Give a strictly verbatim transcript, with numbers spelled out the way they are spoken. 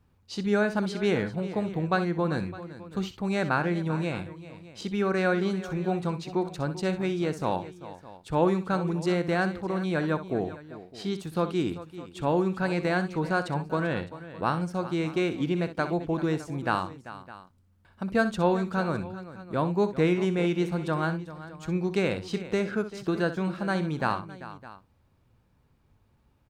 십이월 삼십일 홍콩 동방일보는 소식통의 말을 인용해 십이월에 열린 중공 정치국 전체 회의에서 저우융캉 문제에 대한 토론이 열렸고 시 주석이 저우융캉에 대한 조사 정권을 왕석이에게 일임했다고 보도했습니다. 한편 저우융캉은 영국 데일리 메일이 선정한 중국의 십 대 흑 지도자 중 하나입니다.